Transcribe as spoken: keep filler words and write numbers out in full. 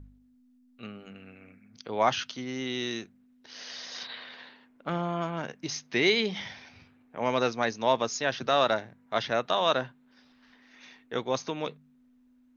Hum, eu acho que. Ah, Stay é uma das mais novas, assim, acho da hora. Acho ela da hora. Eu gosto muito.